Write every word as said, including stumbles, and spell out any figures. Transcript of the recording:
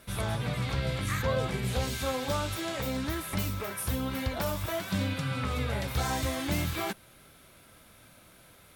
Soon it all